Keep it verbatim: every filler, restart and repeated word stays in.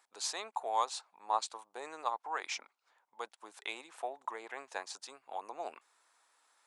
The same cause must have been in operation, but with eighty-fold greater intensity on the Moon.